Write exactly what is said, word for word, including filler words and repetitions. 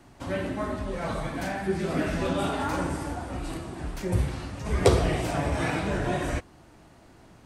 Red department.